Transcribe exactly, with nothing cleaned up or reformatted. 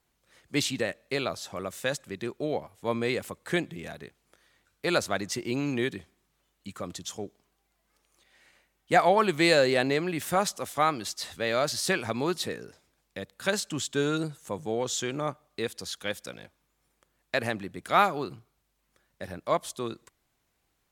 Hvis I da ellers holder fast ved det ord, hvormed jeg forkyndte jer det. Ellers var det til ingen nytte, I kom til tro. Jeg overleverede jer nemlig først og fremmest, hvad jeg også selv har modtaget, at Kristus døde for vores synder efter skrifterne, at han blev begravet, at han opstod